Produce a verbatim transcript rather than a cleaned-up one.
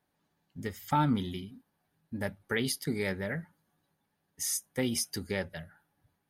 The family that prays together stays together.